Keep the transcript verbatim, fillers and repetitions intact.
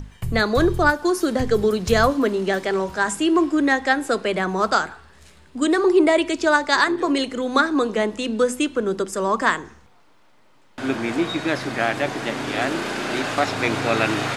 Namun pelaku sudah keburu jauh meninggalkan lokasi menggunakan sepeda motor. Guna menghindari kecelakaan, pemilik rumah mengganti besi penutup selokan. Sebelum ini juga sudah ada kejadian di pas bengkolan